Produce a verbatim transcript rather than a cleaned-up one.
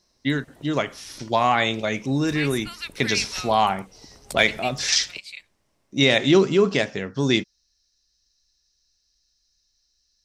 You're you're like flying, like literally can just fly. Like um, yeah, you'll you'll get there, believe me.